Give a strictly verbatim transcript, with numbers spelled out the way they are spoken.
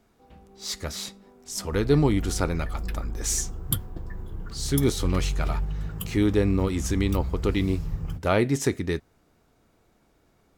しかしそれでも許されなかったんです。すぐその日から宮殿の泉のほとりに大理石で